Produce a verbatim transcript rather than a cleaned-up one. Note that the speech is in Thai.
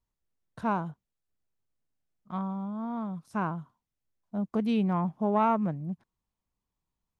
ค่ะอ๋อค่ะเออก็ดีเนาะเพราะว่าเหมือน